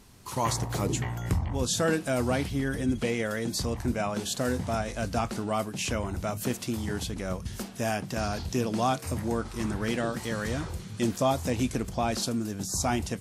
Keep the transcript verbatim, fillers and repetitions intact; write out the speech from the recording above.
across the country? Well, it started uh, right here in the Bay Area in Silicon Valley. It was started by uh, Doctor Robert Schoen about fifteen years ago that uh, did a lot of work in the radar area and thought that he could apply some of the scientific